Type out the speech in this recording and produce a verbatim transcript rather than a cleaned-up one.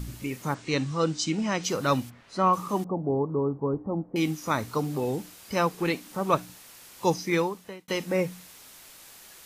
bị phạt tiền hơn chín mươi hai triệu đồng do không công bố đối với thông tin phải công bố theo quy định pháp luật. Cổ phiếu tê tê bê